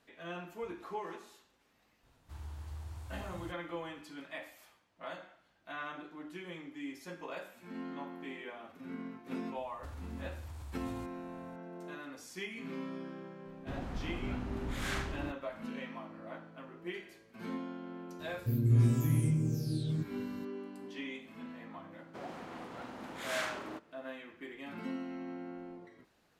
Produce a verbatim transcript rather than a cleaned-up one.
And for the chorus, we're going to go into an F, right? And we're doing the simple F, not the, uh, the bar F. And then a C, and G, and then back to A minor, right? And repeat. F, C, G, and A minor. And, and then you repeat again.